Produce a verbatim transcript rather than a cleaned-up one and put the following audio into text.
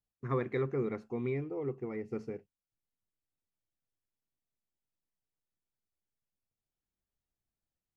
A ver qué es lo que duras comiendo o lo que vayas a hacer.